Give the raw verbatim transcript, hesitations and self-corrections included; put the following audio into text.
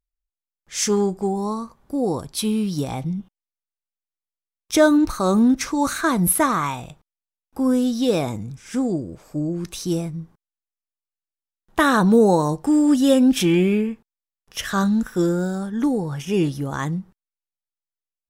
蜀国过居延。征蓬出汉塞，归雁入胡天。大漠孤烟直，长河落日圆。